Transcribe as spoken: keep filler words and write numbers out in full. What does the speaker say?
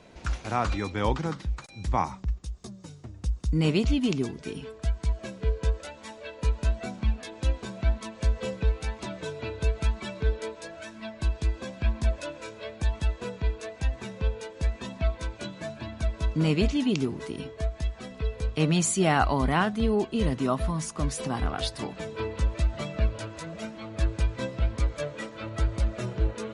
Radio Beograd dva. Nevidljivi ljudi. Nevidljivi ljudi. Emisija o radiju i radiofonskom stvaralaštvu.